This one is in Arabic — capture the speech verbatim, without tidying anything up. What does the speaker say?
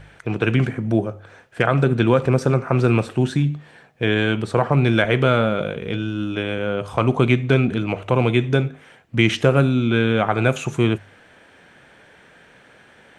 المدربين بيحبوها. في عندك دلوقتي مثلا حمزة المسلوسي، آه، بصراحة من اللعيبة الخلوقة جدا المحترمة جدا. بيشتغل آه، على نفسه في